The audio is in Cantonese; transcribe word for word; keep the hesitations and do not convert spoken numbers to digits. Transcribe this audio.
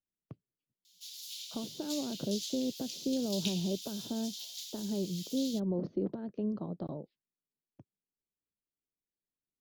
學生話佢知北斯路係喺八鄉，但係唔知有冇小巴經嗰度